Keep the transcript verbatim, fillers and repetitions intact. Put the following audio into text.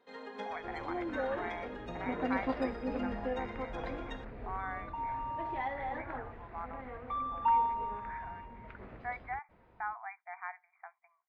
So it just felt like there had to be something